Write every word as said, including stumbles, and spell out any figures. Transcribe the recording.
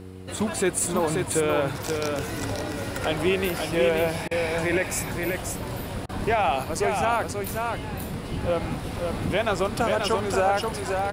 Zug setzen und, und äh, ein wenig, ein wenig äh, relaxen, relaxen. Ja, was soll ja, ich sagen? Was soll ich sagen? Ähm, ähm, Werner Sonntag Werner hat schon Sonntag gesagt, hat schon gesagt